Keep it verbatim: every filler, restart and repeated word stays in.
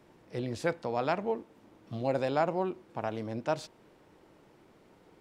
El insecto va al árbol, muerde el árbol para alimentarse.